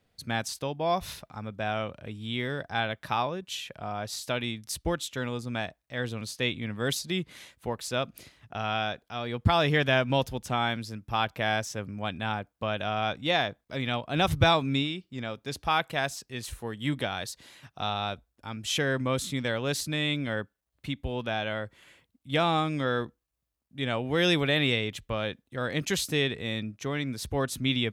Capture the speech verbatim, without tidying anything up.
It's Matt Stolboff. I'm about a year out of college. Uh, I studied sports journalism at Arizona State University, Forks Up. Uh, oh, you'll probably hear that multiple times in podcasts and whatnot. But uh, yeah, you know, enough about me. You know, this podcast is for you guys. Uh, I'm sure most of you that are listening are people that are young or, you know, really with any age, but you're interested in joining the sports media